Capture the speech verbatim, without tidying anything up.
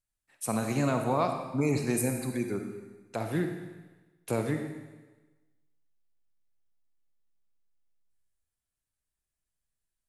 Ça n'a rien à voir, mais je les aime tous les deux. T'as vu? T'as vu?